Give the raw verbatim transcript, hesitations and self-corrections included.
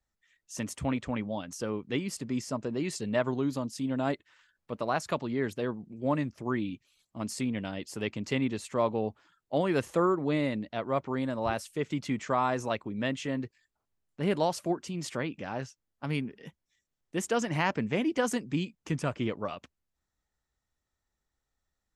since twenty twenty-one. So they used to be something, they used to never lose on senior night, but the last couple of years, they're one and three on senior night. So they continue to struggle. Only the third win at Rupp Arena in the last fifty-two tries, like we mentioned. They had lost fourteen straight, guys. I mean, this doesn't happen. Vandy doesn't beat Kentucky at Rupp.